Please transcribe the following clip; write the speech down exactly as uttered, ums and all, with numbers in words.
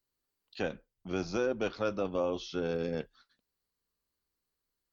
כן, וזה בהחלט דבר ש...